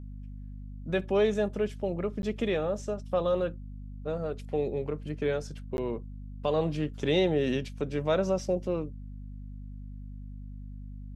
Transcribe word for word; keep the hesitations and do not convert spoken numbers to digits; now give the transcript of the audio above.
Depois entrou, tipo, um grupo de criança falando, ah, tipo, um, um grupo de criança, tipo, falando de crime e, tipo, de vários assuntos